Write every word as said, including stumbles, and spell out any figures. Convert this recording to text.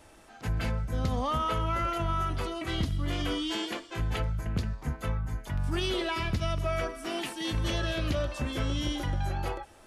The whole world wants to be free, free like the birds that seated in the tree.